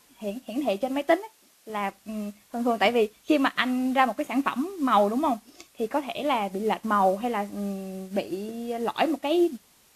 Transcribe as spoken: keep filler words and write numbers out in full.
hiển hiển thị trên máy tính ấy, là um, thường thường tại vì khi mà anh ra một cái sản phẩm màu đúng không, thì có thể là bị lệch màu hay là um, bị lỗi một cái